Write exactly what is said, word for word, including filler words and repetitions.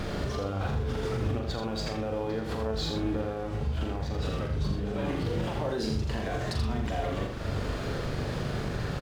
Uh, you know, Tone has done that all year for us, and uh, you know, so it's a practice to do that. How hard is it to kind of time that?